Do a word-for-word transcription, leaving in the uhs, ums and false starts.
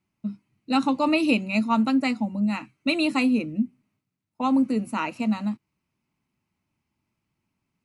แล้วเขาก็ไม่เห็นไงความตั้งใจของมึงอะ ไม่มีใครเห็น เพราะว่ามึงตื่นสายแค่นั้นน่ะ